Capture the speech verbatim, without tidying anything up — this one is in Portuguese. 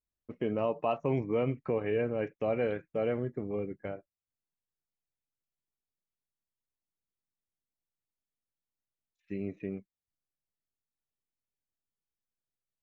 No final, passa uns anos correndo, a história, a história é muito boa do cara. Sim, sim.